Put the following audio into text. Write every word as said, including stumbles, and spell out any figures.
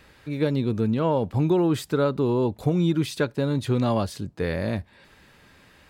기간이거든요. 번거로우시더라도 공이로 시작되는 전화 왔을 때